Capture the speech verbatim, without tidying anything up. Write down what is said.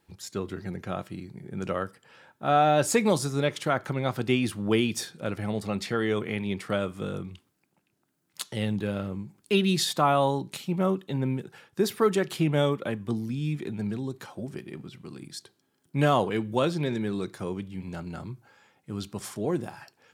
Still drinking the coffee in the dark. Uh, Signals is the next track coming off A Day's Wait out of Hamilton, Ontario. Andy and Trev. Um, and um, eighties style came out in the... This project came out, I believe, in the middle of COVID it was released. No, it wasn't in the middle of COVID, you num-num. It was before that.